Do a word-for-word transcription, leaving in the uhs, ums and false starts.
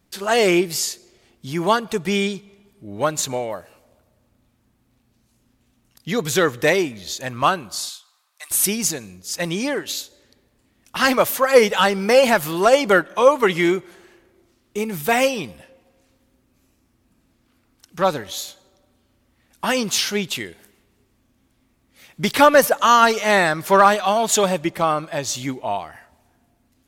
Slaves, you want to be once more. You observe days and months and seasons and years. I'm afraid I may have labored over you in vain. Brothers, I entreat you, become as I am, for I also have become as you are.